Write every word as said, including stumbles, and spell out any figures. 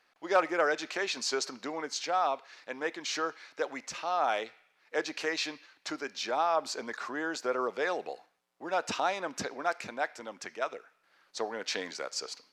We got to get our education system doing its job and making sure that we tie education to the jobs and the careers that are available. We're not tying them, to, we're not connecting them together. So we're going to change that system.